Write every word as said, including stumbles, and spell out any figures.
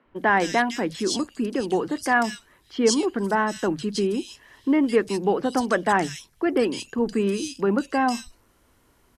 vận tải đang phải chịu mức phí đường bộ rất cao, chiếm một phần ba tổng chi phí, nên việc Bộ Giao thông Vận tải quyết định thu phí với mức cao.